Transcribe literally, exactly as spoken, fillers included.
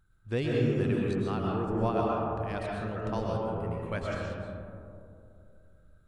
They knew that it was not worthwhile to ask Colonel Tullivan any questions.